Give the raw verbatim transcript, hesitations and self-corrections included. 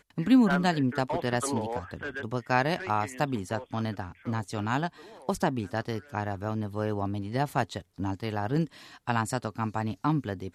În primul rând a limitat puterea sindicatelor, după care a stabilizat moneda națională, o stabilitate de care aveau nevoie oamenii de afaceri. În al treilea rând, a lansat o campanie amplă de